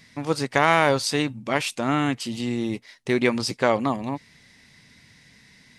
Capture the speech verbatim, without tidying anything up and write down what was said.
Não vou dizer que, ah, eu sei bastante de teoria musical. Não, não.